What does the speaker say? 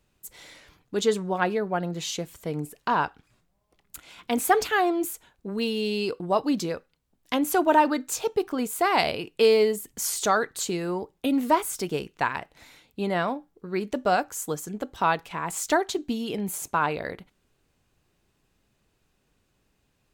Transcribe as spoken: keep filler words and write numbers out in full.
which is why you're wanting to shift things up. And sometimes we, what we do, and so what I would typically say is start to investigate that, you know, read the books, listen to the podcast, start to be inspired.